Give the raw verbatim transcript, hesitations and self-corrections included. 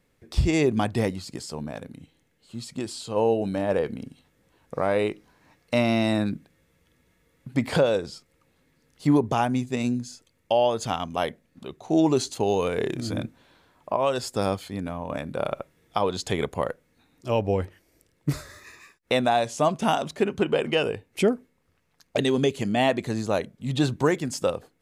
Kid, my dad used to get so mad at me. He used to get so mad at me, right? And because he would buy me things all the time, like the coolest toys mm-hmm. and all this stuff, you know, and uh, I would just take it apart. Oh, boy. And I sometimes couldn't put it back together. Sure. And it would make him mad because he's like, you just breaking stuff.